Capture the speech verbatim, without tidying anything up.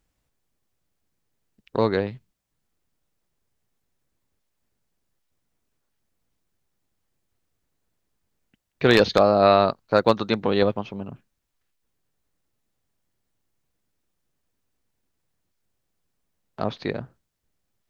Ok. ¿Qué leías cada, cada cuánto tiempo lo llevas más o menos? Ah, hostia.